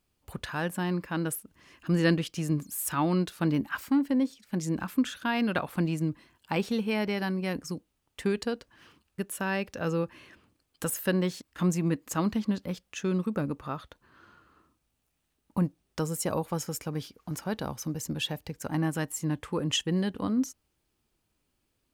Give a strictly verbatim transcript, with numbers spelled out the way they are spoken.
brutal sein kann. Das haben sie dann durch diesen Sound von den Affen, finde ich, von diesen Affenschreien oder auch von diesem Eichelhäher, der dann ja so tötet, gezeigt. Also das, finde ich, haben sie mit soundtechnisch echt schön rübergebracht. Und das ist ja auch was, was, glaube ich, uns heute auch so ein bisschen beschäftigt. So einerseits die Natur entschwindet uns.